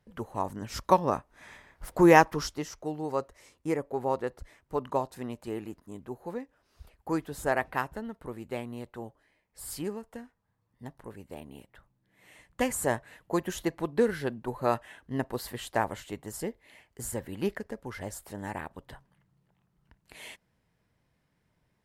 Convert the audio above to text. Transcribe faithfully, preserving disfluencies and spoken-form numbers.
духовна школа, в която ще школуват и ръководят подготвените елитни духове, които са ръката на провидението, силата на провидението. Те са, които ще поддържат духа на посвещаващите се за великата божествена работа.